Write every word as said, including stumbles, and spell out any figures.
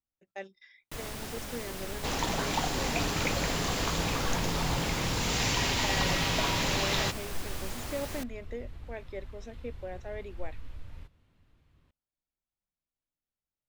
¿Qué tal? ¿Qué venís estudiando en la universidad? Ah, bueno, Heidi, entonces quedo pendiente cualquier cosa que puedas averiguar.